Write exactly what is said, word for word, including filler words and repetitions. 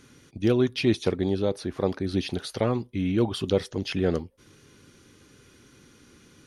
Делает честь Организации франкоязычных стран и ее государствам-членам.